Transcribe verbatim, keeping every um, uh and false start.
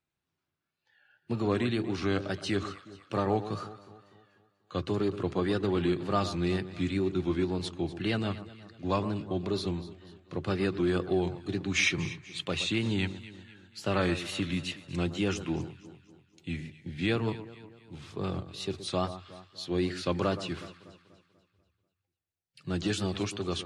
Мы говорили уже о тех пророках, которые проповедовали в разные периоды вавилонского плена, главным образом проповедуя о грядущем спасении, стараясь вселить надежду и веру в сердца своих собратьев. Надежда на то, что Господь